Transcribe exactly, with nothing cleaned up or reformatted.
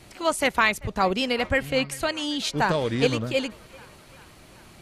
O que você faz pro taurino, ele é perfeccionista. O taurino, ele, né? ele